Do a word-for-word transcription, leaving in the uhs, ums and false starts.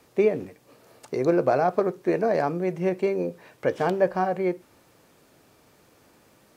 තියෙන්නේ. ඒගොල්ලෝ බලාපොරොත්තු වෙනවා යම් විදිහකින් ප්‍රචණ්ඩකාරී